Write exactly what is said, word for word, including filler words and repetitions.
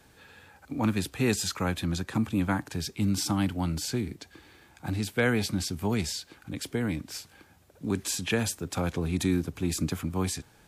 One of his peers described him as a company of actors inside one suit, and his variousness of voice and experience would suggest the title, He Do the Police in Different Voices.